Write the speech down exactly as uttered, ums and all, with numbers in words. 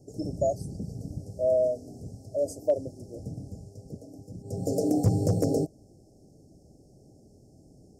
seguir o passo uh, a essa forma de viver.